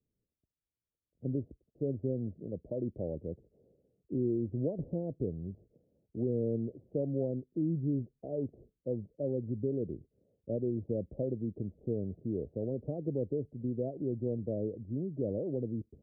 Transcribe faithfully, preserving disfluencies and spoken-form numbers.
and this transcends, you know, party politics, is what happens when someone ages out of eligibility. That is uh, part of the concern here. So I want to talk about this. To do that, we are joined by Jeannie Geller, one of the